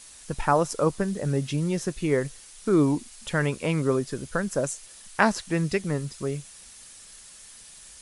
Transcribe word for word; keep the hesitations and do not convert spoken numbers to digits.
The palace opened, and the genius appeared, who, turning angrily to the princess, asked indignantly,